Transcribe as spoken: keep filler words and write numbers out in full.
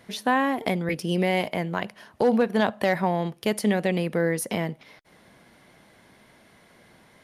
that and redeem it and like open up their home, get to know their neighbors, and